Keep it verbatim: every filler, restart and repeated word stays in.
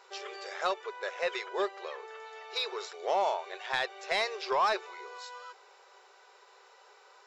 To help with the heavy workload, he was long and had ten drive wheels.